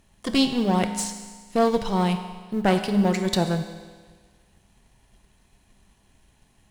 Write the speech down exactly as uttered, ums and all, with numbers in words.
The beaten whites, fill the pie and bake in a moderate oven.